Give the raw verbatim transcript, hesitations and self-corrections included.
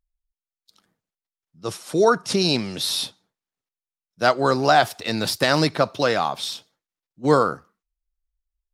The four teams that were left in the Stanley Cup playoffs were